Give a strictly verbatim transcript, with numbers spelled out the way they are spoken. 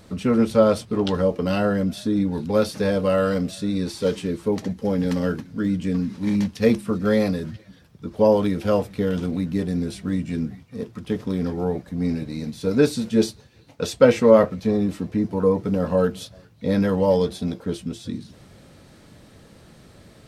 The Children's Hospital, we're helping I R M C. We're blessed to have I R M C as such a focal point in our region. We take for granted the quality of health care that we get in this region, particularly in a rural community. And so this is just a special opportunity for people to open their hearts and their wallets in the Christmas season.